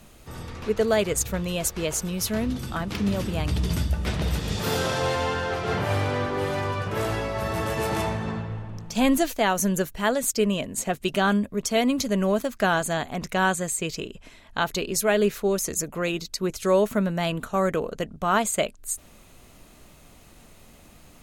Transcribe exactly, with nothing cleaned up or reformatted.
With the latest from the S B S Newsroom, I'm Camille Bianchi. Tens of thousands of Palestinians have begun returning to the north of Gaza and Gaza City after Israeli forces agreed to withdraw from a main corridor that bisects